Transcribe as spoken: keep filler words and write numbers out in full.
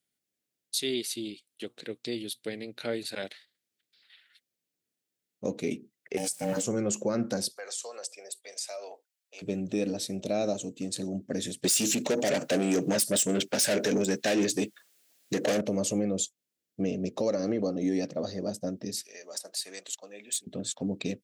Sí, sí, yo creo que ellos pueden encabezar. Ok, ¿hasta más o menos cuántas personas tienes pensado eh, vender las entradas o tienes algún precio específico para también yo más, más o menos pasarte los detalles de, de cuánto más o menos me, me cobran a mí? Bueno, yo ya trabajé bastantes, eh, bastantes eventos con ellos, entonces como que